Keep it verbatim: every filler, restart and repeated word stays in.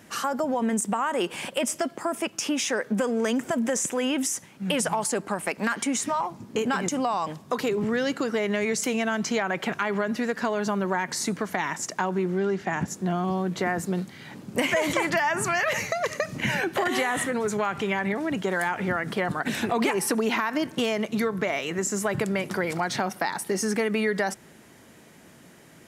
hug a woman's body. It's the perfect t-shirt. The length of the sleeves mm-hmm. is also perfect. Not too small, it not is. too long. Okay, really quickly, I know you're seeing it on Tiana. Can I run through the colors on the rack super fast? I'll be really fast. No, Jasmine. Thank you, Jasmine. Poor Jasmine was walking out here. We're gonna get her out here on camera. Okay, yeah. So we have it in your bay. This is like a mint green. Watch how fast. This is gonna be your dust.